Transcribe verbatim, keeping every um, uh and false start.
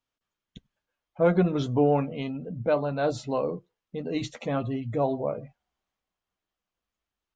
Hogan was born in Ballinasloe in East County Galway.